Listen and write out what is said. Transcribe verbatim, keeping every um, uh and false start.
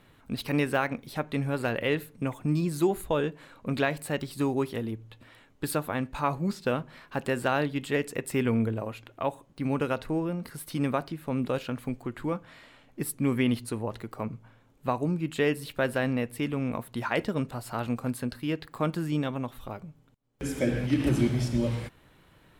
Und ich kann dir sagen, ich habe den Hörsaal elf noch nie so voll und gleichzeitig so ruhig erlebt. Bis auf ein paar Huster hat der Saal Yücel's Erzählungen gelauscht. Auch die Moderatorin Christine Watti vom Deutschlandfunk Kultur ist nur wenig zu Wort gekommen. Warum Yücel sich bei seinen Erzählungen auf die heiteren Passagen konzentriert, konnte sie ihn aber noch fragen. Es fällt mir persönlich nur